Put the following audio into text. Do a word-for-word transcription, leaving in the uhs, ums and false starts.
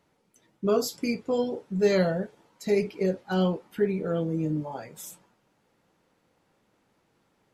Most people there take it out pretty early in life.